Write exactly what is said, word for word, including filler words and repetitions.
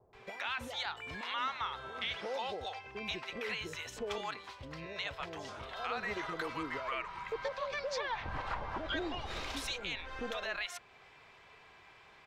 Garcia, Mama, and Coco in the craziest story never told. How did you come with me, brother? C N to the rescue.